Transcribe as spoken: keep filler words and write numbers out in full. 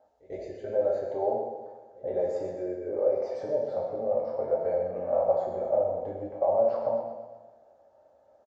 exceptionnel à sept euros. Il a essayé de... de ouais, exceptionnel tout simplement, je crois qu'il a fait un ratio de un ou deux buts par match, je crois.